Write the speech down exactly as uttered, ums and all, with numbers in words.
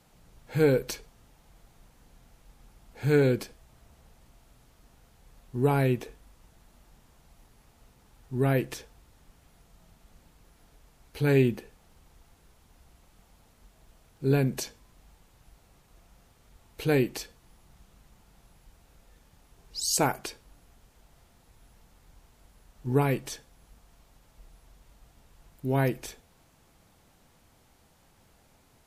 hurt, herd, ride, right, played, lent, plate, sat, right, white,